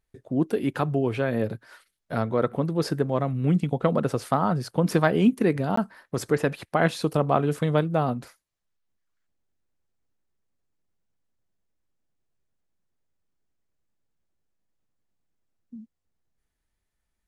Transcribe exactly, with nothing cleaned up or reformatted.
executa e acabou, já era. Agora, quando você demora muito em qualquer uma dessas fases, quando você vai entregar, você percebe que parte do seu trabalho já foi invalidado.